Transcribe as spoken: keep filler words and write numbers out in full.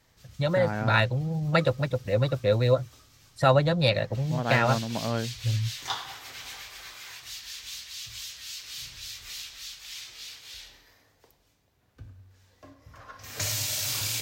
Nhóm mấy Trời bài ơi. cũng mấy chục mấy chục triệu mấy chục triệu view á, so với nhóm nhạc là cũng Quá cao á. Mọi ơi. Ừ.